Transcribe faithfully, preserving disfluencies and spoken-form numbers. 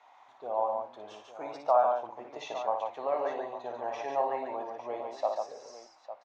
on to freestyle competition, particularly internationally, with great success.